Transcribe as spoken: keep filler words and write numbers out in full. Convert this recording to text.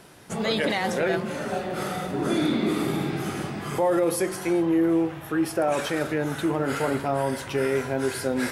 And then you can answer Ready? them. Fargo sixteen U freestyle champion, two hundred twenty pounds, Jay Henderson.